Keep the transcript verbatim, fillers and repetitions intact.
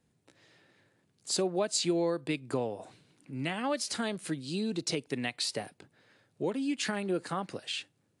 So what's your big goal? Now it's time for you to take the next step. What are you trying to accomplish?